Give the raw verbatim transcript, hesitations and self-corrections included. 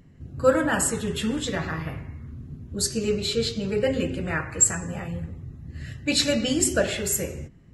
Corona से जो जूझ रहा है उसके लिए विशेष निवेदन लेके मैं आपके सामने आई हूँ। पिछले बीस वर्षों से